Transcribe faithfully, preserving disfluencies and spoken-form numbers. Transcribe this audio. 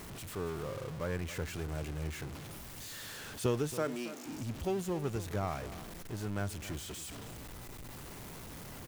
for uh, by any stretch of the imagination. So this time he, he pulls over this guy. He's in Massachusetts.